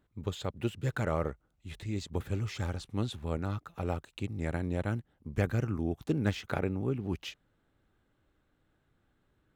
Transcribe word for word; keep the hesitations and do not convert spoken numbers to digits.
بہٕ سپدس بےٚ قرار یُتھُے أسۍ بفیلو شہرس منٛز وٲناکھ علاقہٕ کِنۍ نیران نیران بے گرٕ لوٗکھ تہٕ نشہٕ کرن وٲلۍ وُچھ ۔